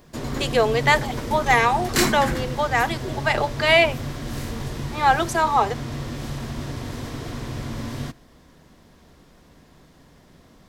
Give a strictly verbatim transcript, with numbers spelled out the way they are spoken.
Thì kiểu người ta dạy cô giáo, lúc đầu nhìn cô giáo thì cũng có vẻ ok, nhưng mà lúc sau hỏi